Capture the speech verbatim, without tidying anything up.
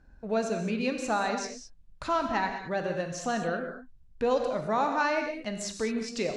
was of medium size, compact rather than slender, built of rawhide and spring steel.